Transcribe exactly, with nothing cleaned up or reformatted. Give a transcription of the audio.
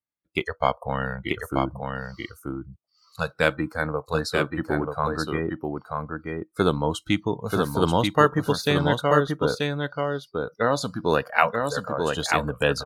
get your popcorn, get, get your food, popcorn, get your food. Like that'd be kind of a place where people would congregate. People would congregate. For the most people, for the, for the most people, part, people stay in their cars. People stay in their cars, but there are also people like out. There are also people like just in the beds